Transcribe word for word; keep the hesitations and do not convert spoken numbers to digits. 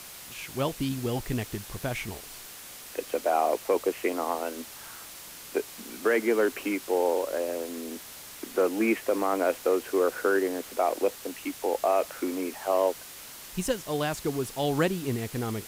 wealthy, well-connected professionals. It's about focusing on the regular people and the least among us, those who are hurting. It's about lifting people up who need help. He says Alaska was already in economic